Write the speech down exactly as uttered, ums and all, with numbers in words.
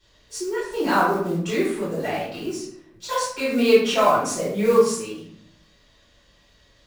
It's nothing I wouldn't do for the ladies. Just give me a chance and you'll see.